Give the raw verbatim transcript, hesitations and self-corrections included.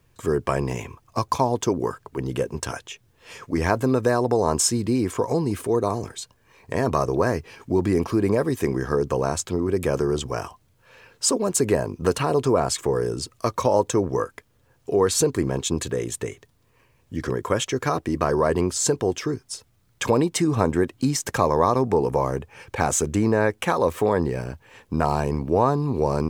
it by name, A Call to Work when you get in touch. We have them available on C D for only four dollars. And by the way, we'll be including everything we heard the last time we were together as well. So once again, the title to ask for is A Call to Work, or simply mention today's date. You can request your copy by writing Simple Truths, twenty-two hundred East Colorado Boulevard, Pasadena, California, nine one one